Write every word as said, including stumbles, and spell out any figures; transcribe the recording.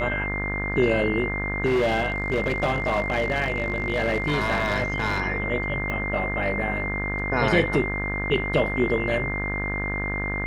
ว่าเผื่อเผื่อเผื่อไปตอนต่อไปได้ไงมันมีอะไรที่สามารถที่จะให้ขั้นตอนต่อไปได้ไม่ใช่จุดติดจบอยู่ตรงนั้น